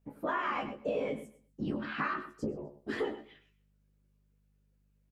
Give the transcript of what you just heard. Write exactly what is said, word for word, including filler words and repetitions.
The flag is you have to.